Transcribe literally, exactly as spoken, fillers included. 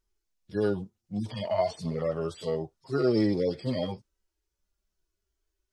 you're looking awesome, whatever. So clearly, like, you know,